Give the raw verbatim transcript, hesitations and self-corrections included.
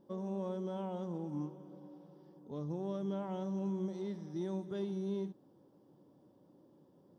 وهو معهم وهو معهم إذ يبيت